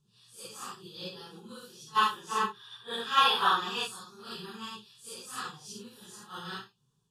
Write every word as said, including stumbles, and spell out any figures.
sẽ giảm tỷ lệ là bốn mươi phẩy chín mươi ba phần trăm. Đợt hai là vào ngày hai mươi sáu tháng bảy năm nay sẽ giảm là chín mươi phần trăm còn lại.